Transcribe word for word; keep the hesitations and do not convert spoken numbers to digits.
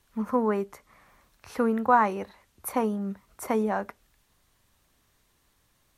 nghlwyd, llwyn gwair, teim, taeog.